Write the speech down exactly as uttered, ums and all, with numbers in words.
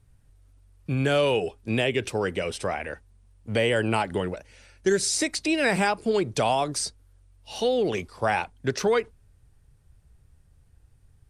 No, negatory Ghost Rider. They are not going with. They're sixteen and a half point dogs. Holy crap. Detroit,